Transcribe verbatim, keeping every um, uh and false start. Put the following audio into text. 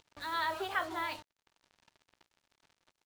อ่าพี่ทำให้